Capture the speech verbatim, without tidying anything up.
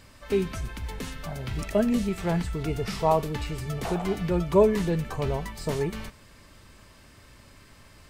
eighty. Uh, the only difference will be the shroud, which is in the golden color, sorry.